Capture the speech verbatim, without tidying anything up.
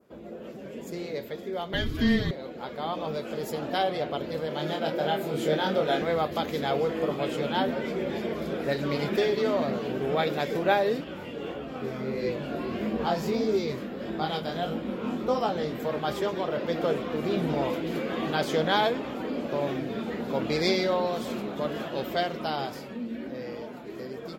Sí, efectivamente, acabamos de presentar y a partir de mañana estará funcionando la nueva página web promocional del Ministerio, Uruguay Natural. Eh, allí van a tener toda la información con respecto al turismo nacional, con, con videos, con ofertas